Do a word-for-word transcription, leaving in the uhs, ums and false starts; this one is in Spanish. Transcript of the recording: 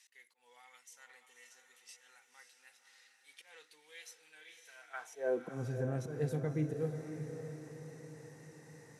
que cómo va a avanzar la inteligencia artificial en las máquinas. Y claro, tú ves una vista hacia cuando se estrenan esos capítulos.